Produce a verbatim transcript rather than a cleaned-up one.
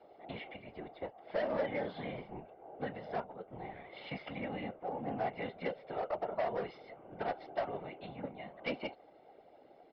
И впереди у тебя целая жизнь. Но беззаботное, счастливое, полное надежд детство оборвалось двадцать второго июня тысяча